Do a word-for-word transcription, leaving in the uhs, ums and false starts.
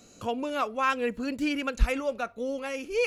ของมึงอะวางในพื้นที่ที่มันใช้ร่วมกับกูไงเฮี